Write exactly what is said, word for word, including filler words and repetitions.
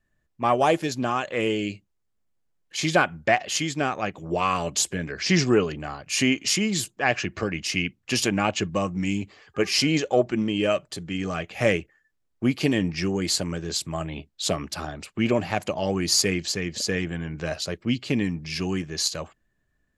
my wife is not a, she's not bad. She's not like wild spender. She's really not. She, she's actually pretty cheap, just a notch above me, but she's opened me up to be like, hey, we can enjoy some of this money sometimes. We don't have to always save, save, save, and invest. Like we can enjoy this stuff.